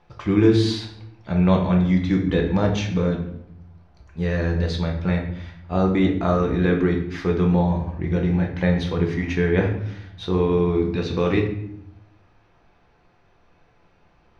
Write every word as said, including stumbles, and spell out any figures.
clueless. I'm not on YouTube that much, but yeah, that's my plan. I'll be I'll elaborate furthermore regarding my plans for the future. Yeah, so that's about it.